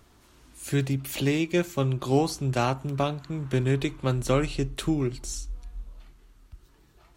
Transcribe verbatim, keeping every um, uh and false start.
Für die Pflege von großen Datenbanken benötigt man solche Tools.